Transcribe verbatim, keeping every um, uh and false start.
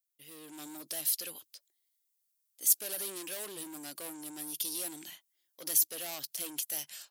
hur man mådde efteråt. Det spelade ingen roll hur många gånger man gick igenom det och desperat tänkte